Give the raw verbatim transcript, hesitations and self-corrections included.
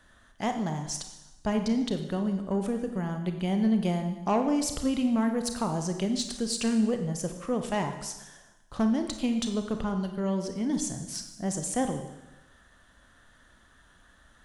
At last, by dint of going over the ground again and again, always pleading Margaret's cause against the stern witness of cruel facts, Clement came to look upon the girl's innocence as a settled